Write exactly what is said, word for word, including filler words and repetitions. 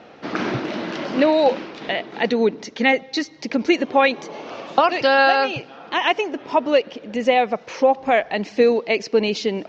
No, uh, I don't. Can I just to complete the point? Order. Look, let me, I, I think the public deserve a proper and full explanation